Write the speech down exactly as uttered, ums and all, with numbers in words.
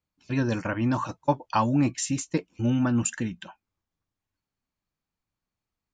El diario del rabino Jacob aún existe en un manuscrito.